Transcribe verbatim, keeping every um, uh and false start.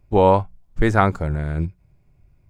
我非常可能